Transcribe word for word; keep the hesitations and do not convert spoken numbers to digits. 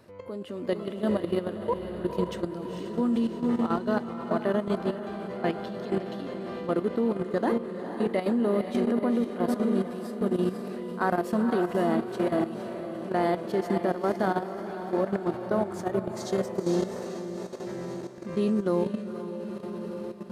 కొంచెం దగ్గరగా మరిగే వరకు ఉడికించుకుందాం. ఇదిగోండి బాగా వాటర్ అనేది పైకి కిందకి మరుగుతూ ఉంది కదా. ఈ టైంలో చింతపండు రసంని తీసుకొని ఆ రసం దీంట్లో యాడ్ చేయాలి. ఇలా యాడ్ చేసిన తర్వాత కూరని మొత్తం ఒకసారి మిక్స్ చేసుకుని దీనిలో